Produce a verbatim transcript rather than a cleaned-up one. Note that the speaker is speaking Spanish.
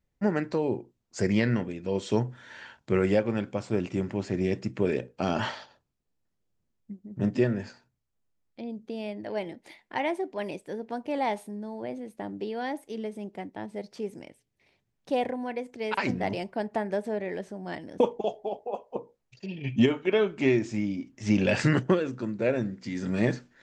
Un momento sería novedoso, pero ya con el paso del tiempo sería tipo de, ah, ¿me entiendes? Entiendo. Bueno, ahora supone esto, supone que las nubes están vivas y les encanta hacer chismes. ¿Qué rumores crees que Ay, no. andarían contando sobre los humanos? Yo creo que si, si las nubes contaran chismes,